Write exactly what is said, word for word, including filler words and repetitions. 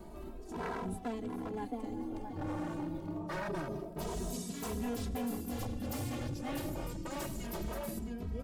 Static Selector.